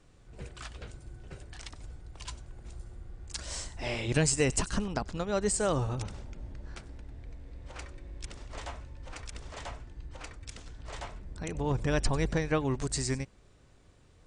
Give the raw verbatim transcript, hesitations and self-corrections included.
에이, 이런 시대에 착한 놈 나쁜 놈이 어딨어. 아니 뭐 내가 정의편이라고 울부짖으니